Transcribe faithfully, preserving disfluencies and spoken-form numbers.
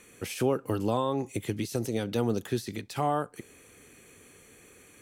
or short or long. It could be something I've done with acoustic guitar.